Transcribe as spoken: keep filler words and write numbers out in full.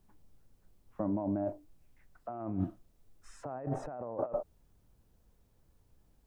for a moment. Um, side saddle up